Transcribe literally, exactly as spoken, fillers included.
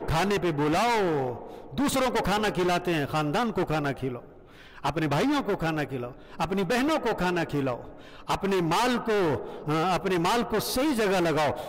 खाने पे बुलाओ, दूसरों को खाना खिलाते हैं, खानदान को खाना खिलाओ, अपने भाइयों को खाना खिलाओ, अपनी बहनों को खाना खिलाओ, अपने माल को अपने माल को सही जगह लगाओ,